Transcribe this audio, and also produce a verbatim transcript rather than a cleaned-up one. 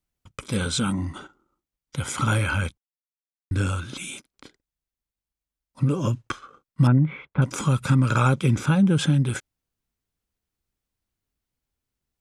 der sang der Freiheit der Lied. Und ob manch tapferer Kamerad in Feindeshände